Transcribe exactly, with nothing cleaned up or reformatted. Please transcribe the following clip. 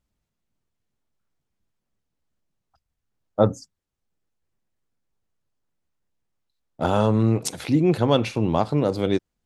Als, ähm, Fliegen kann man schon machen. Also wenn du